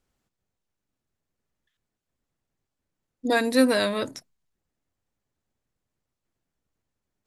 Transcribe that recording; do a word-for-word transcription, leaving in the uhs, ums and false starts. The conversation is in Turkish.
Bence de evet.